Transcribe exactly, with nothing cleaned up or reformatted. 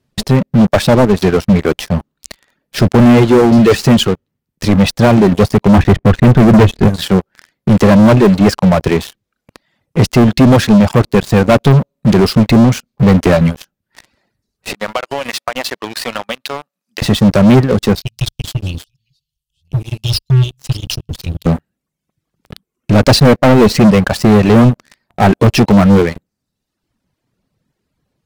Este no pasaba desde dos mil ocho. Supone ello un descenso trimestral del doce coma seis por ciento y un descenso interanual del diez coma tres por ciento. Este último es el mejor tercer dato de los últimos veinte años. Sin embargo, en España se produce un aumento de sesenta mil ochocientas personas, por el dos coma ocho por ciento. La tasa de paro desciende en Castilla y León al ocho coma nueve por ciento.